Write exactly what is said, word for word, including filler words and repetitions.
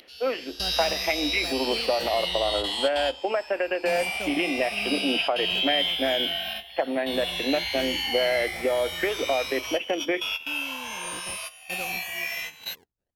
öz fərhəngi quruluşlarına arxalanır və bu məsələdə də dilin nəşrini inkar etməklə, təminləşdirməklə və ya göz ardı etməklə böyük